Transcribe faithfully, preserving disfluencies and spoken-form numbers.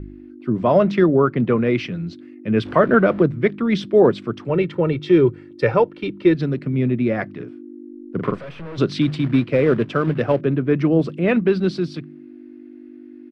through volunteer work and donations, and has partnered up with Victory Sports for twenty twenty-two to help keep kids in the community active. The professionals at C T B K are determined to help individuals and businesses succeed.